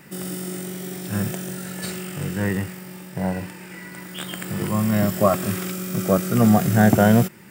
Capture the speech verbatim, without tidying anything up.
Đấy. Ở đây đây. À, đây. Có nghe quạt này. Quạt rất là mạnh, hai cái nó